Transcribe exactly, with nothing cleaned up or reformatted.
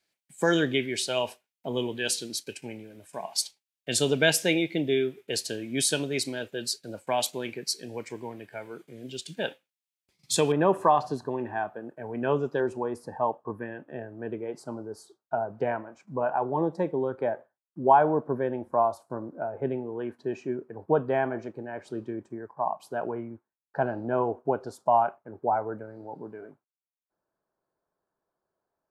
further give yourself a little distance between you and the frost. And so the best thing you can do is to use some of these methods and the frost blankets, in which we're going to cover in just a bit. So we know frost is going to happen, and we know that there's ways to help prevent and mitigate some of this uh, damage. But I want to take a look at why we're preventing frost from uh, hitting the leaf tissue and what damage it can actually do to your crops. That way you kind of know what to spot and why we're doing what we're doing.